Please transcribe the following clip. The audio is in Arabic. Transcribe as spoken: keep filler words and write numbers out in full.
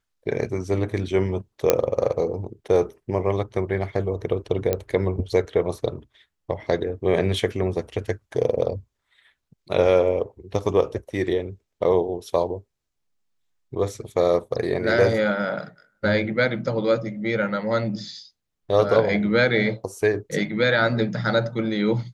تنزل لك الجيم، ت- ت- تتمرن لك تمرينة حلوة كده وترجع تكمل مذاكرة مثلا أو حاجة، بما إن شكل مذاكرتك آه، بتاخد وقت كتير يعني أو صعبة. بس ف... ف يعني لا هي، لازم. لا إجباري بتاخد وقت كبير، أنا مهندس اه طبعا. فإجباري. حسيت. إجباري عندي امتحانات كل يوم.